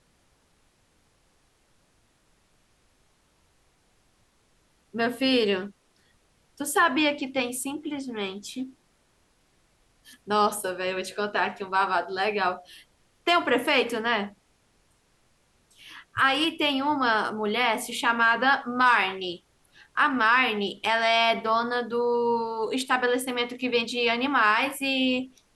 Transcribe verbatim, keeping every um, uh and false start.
Meu filho, tu sabia que tem simplesmente. Nossa, velho, eu vou te contar aqui um babado legal. Tem um prefeito, né? Aí tem uma mulher se chamada Marnie. A Marnie, ela é dona do estabelecimento que vende animais e